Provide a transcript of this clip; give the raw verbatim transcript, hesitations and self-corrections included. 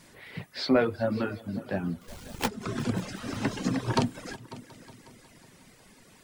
Slow her movement down.